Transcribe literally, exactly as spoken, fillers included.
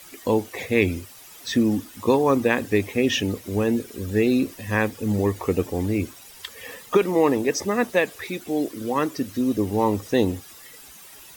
okay to go on that vacation when they have a more critical need. Good morning. It's not that people want to do the wrong thing.